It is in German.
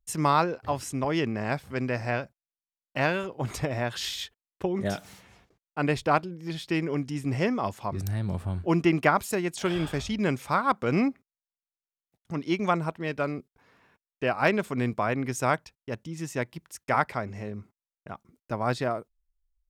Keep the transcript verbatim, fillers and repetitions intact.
Mal aufs Neue nervt, wenn der Herr R und der Herr Sch. Punkt ja. an der Startlinie stehen und diesen Helm aufhaben. Diesen Helm aufhaben. Und den gab es ja jetzt schon in verschiedenen Farben. Und irgendwann hat mir dann der eine von den beiden gesagt, ja, dieses Jahr gibt es gar keinen Helm. Ja, da war ich ja